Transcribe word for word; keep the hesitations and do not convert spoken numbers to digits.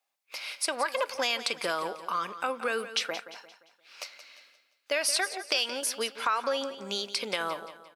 So we're going to plan to go on a road trip. There are certain things we probably need to know